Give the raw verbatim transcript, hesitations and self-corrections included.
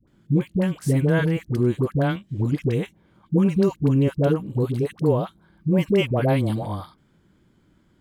Mitang sendari turuy gotang gulit be, ᱩᱱᱤ ᱫᱚ ᱯᱩᱱᱭᱟ ᱛᱟᱹᱨᱩᱵ ᱜᱚᱡ ᱞᱮᱫ ᱠᱚᱣᱟ ᱢᱮᱱᱛᱮ ᱵᱟᱰᱟᱭ ᱧᱟᱢᱚᱜᱼᱟ।